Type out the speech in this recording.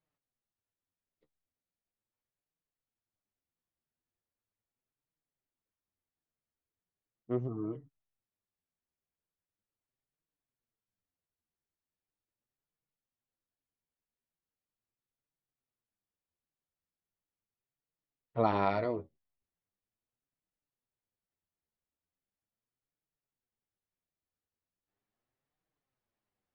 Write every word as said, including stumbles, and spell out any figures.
Ujú. Claro.